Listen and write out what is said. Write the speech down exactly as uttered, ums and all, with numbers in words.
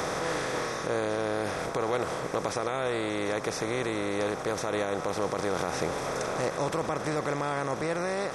Eh, pero bueno, no pasa nada y hay que seguir y pensaría en el próximo partido de Racing. Eh, otro partido que el Málaga no pierde,